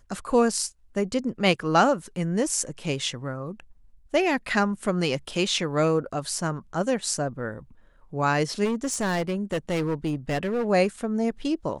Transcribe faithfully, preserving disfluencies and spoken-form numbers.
Of course, they didn't make love in this Acacia Road. They are come from the Acacia Road of some other suburb, wisely deciding that they will be better away from their people.